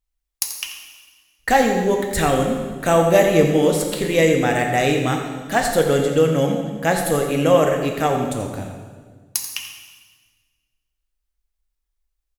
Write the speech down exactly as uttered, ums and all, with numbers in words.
Ka iwuok town, kaw gari e mos kirieyo Maradaima, kasto donj Donholm, kasto ilor ikaw mtoka.